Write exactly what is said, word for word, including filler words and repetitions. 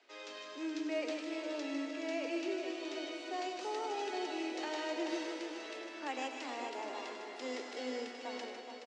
これからずっと